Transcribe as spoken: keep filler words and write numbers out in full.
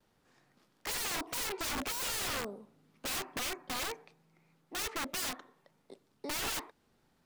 Go, Badger, go! Bark, bark, bark. Now for bark. Let up.